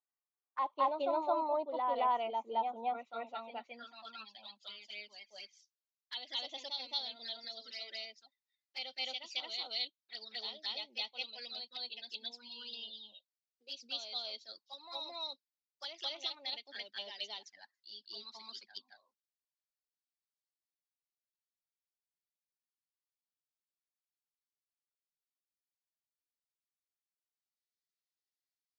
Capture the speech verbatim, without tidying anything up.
Aquí no Aquí no son son muy muy populares populares las las uñas uñas fresh, fresh, aunque casi no se conocen, entonces, pues, a veces, a veces he pensado en poner un negocio sobre eso, pero pero quisiera saber, preguntar, preguntar ya, ya que por lo menos de que aquí no es muy visto, visto eso, eso. ¿Cómo, ¿Cómo, ¿Cuál es, cuál es la manera correcta de pegársela y cómo, y cómo se quita?